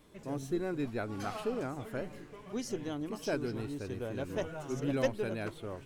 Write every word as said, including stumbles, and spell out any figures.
Bon, c'est l'un des derniers marchés, hein, en fait. Oui, c'est le dernier marché. Qu'est-ce que ça a donné cette année? C'est la, la fête. Le bilan cette année à Sorges.